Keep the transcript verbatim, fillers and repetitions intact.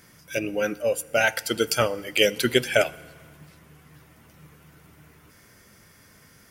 and went off back to the town again to get help.